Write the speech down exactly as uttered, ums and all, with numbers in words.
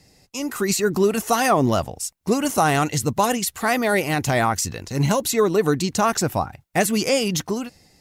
Increase your glutathione levels. Glutathione is the body's primary antioxidant and helps your liver detoxify. As we age, glutathione